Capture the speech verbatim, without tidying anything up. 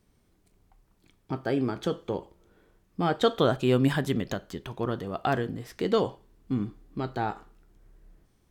また今ちょっとまあちょっとだけ読み始めたっていうところではあるんですけど、うん、また